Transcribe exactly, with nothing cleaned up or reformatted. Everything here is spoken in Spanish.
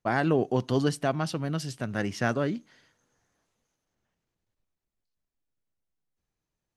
¿Cuál? ¿O, o todo está más o menos estandarizado ahí?